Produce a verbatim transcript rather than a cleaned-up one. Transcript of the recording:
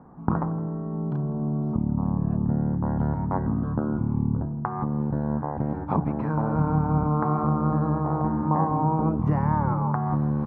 Hope you come on down.